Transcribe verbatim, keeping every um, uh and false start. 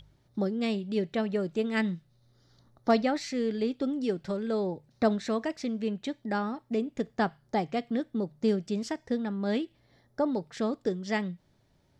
mỗi ngày đều trau dồi tiếng Anh. Phó giáo sư Lý Tuấn Diệu thổ lộ, trong số các sinh viên trước đó đến thực tập tại các nước mục tiêu chính sách thương năm mới, có một số tưởng rằng